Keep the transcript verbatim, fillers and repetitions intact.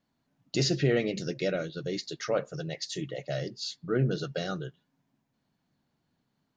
Disappearing into the ghettos of East Detroit for the next two decades, rumors abounded.